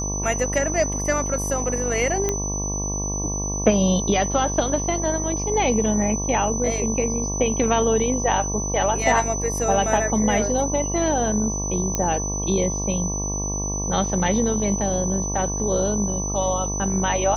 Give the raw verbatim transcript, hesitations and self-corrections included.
Mas eu quero ver, por ser uma produção brasileira, né? Tem. E a atuação da Fernanda Montenegro, né? Que é algo é. assim que a gente tem que valorizar, porque ela e tá, ela é uma pessoa ela tá com mais de noventa anos. Exato. E assim, nossa, mais de noventa anos, tá atuando com a, a maior